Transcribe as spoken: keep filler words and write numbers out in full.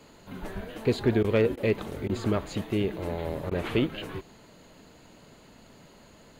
Qu'est-ce que devrait être une smart city en, en Afrique?